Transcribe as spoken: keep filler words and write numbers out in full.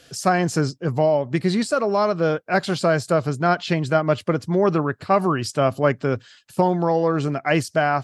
science has evolved, because you said a lot of the exercise stuff has not changed that much, but it's more the recovery stuff, like the foam rollers and the ice bath.